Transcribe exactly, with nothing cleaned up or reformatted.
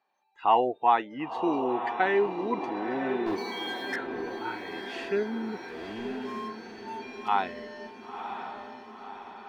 桃花一簇开无主，可爱深红爱。